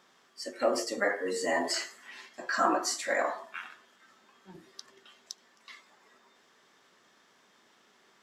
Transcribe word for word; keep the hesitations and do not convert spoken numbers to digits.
supposed to represent a comet's trail.